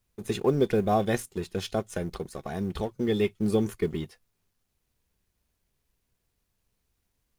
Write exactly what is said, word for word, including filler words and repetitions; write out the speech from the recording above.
befand sich unmittelbar westlich des Stadtzentrums auf einem trockengelegten Sumpfgebiet.